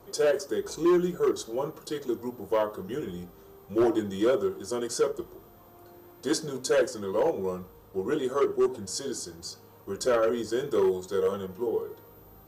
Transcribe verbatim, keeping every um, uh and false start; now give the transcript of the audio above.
A tax that clearly hurts one particular group of our community more than the other is unacceptable. This new tax in the long run will really hurt working citizens, retirees, and those that are unemployed.